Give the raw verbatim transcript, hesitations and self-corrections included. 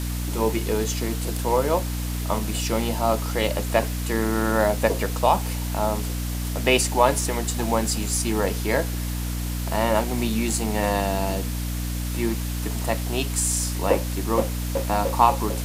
Adobe Illustrator tutorial. I'll be showing you how to create a vector a vector clock, um, a basic one similar to the ones you see right here. And I'm going to be using a few different techniques like the rot uh, copper